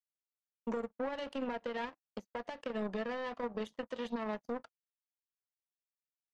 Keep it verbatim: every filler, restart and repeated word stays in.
Gorpuarekin batera, ezpatak edo gerrarako beste tresna batzuk